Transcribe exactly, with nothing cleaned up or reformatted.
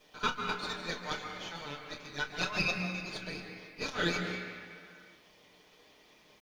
I'm sitting there watching the show and I'm thinking, I'm yelling at the speaker, Hillary,